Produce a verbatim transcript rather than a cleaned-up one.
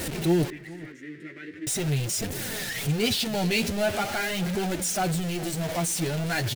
excelência. E neste momento não é pra estar em porra de Estados Unidos não passeando na